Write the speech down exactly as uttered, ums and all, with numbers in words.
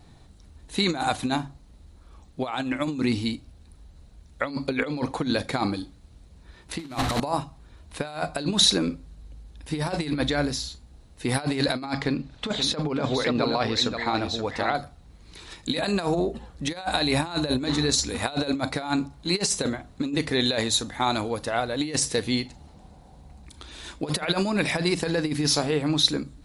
فيما أفنى وعن عمره العمر كله كامل فيما قضاه. فالمسلم في هذه المجالس في هذه الأماكن تحسب له عند الله سبحانه وتعالى، لأنه جاء لهذا المجلس لهذا المكان ليستمع من ذكر الله سبحانه وتعالى ليستفيد. وتعلمون الحديث الذي في صحيح مسلم